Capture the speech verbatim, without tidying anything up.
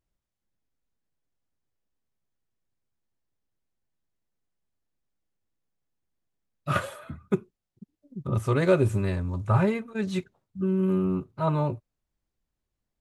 それがですね、もうだいぶ時間、あの、